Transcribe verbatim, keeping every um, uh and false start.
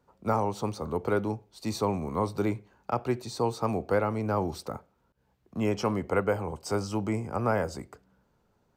Nahol som sa dopredu, stisol mu nozdry a pritisol sa mu perami na ústa. Niečo mi prebehlo cez zuby a na jazyk.